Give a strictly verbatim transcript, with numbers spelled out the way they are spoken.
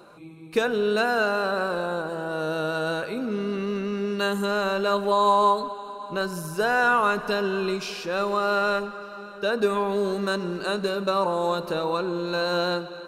كلا إنها لظى نزاعة للشوى تدعو من أدبر وتولى